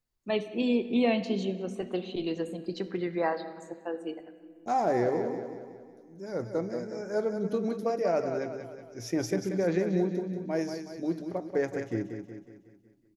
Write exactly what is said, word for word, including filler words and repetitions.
Mas e, e antes de você ter filhos, assim, que tipo de viagem você fazia? Ah, eu é, também era muito, muito variado, né? Assim, eu sempre viajei muito, mas muito para perto aqui.